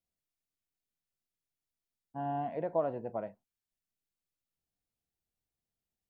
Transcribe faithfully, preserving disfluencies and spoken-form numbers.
আহ, এটা করা যেতে পারে।